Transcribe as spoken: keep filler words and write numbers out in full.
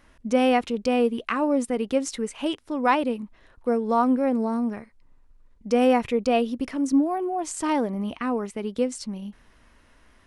Day after day, the hours that he gives to his hateful writing grow longer and longer. Day after day, he becomes more and more silent in the hours that he gives to me.